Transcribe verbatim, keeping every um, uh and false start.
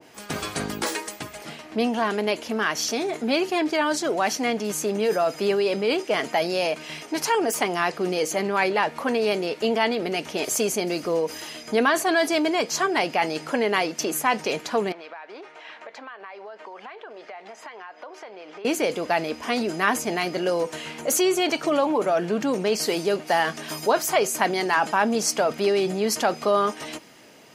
မင်္ဂလာမနက်ခင်းပါရှင်အမေရိကန်ပြည်ထောင်စုဝါရှင်တန် ဒီ စီ မြို့တော် ဗီ အို အေ အမေရိကန်အသံရဲ့၂၀၂၅ခုနှစ်ဇန်နဝါရီလခုနှစ်ရက်နေ့အင်္ဂါနေ့မနက်ခင်းအစီအစဉ်တွေကိုမြန်မာစံတော်ချိန်မနက်၆နာရီကနေခုနှစ်နာရီအထိစတင်ထုတ်လွှင့်နေပါပြီပထမနိုင်ဝက်ကိုလိုင်းဒိုမီတာ၂၅ ၃၀နဲ့၄၀တို့ကနေဖမ်းယူနားဆင်နိုင်တယ်လို့အစီအစဉ်တစ်ခုလုံးကိုတော့လူထုမိတ်ဆွေရုပ်သံ website စာမျက်နှာ burmese dot v o a news dot com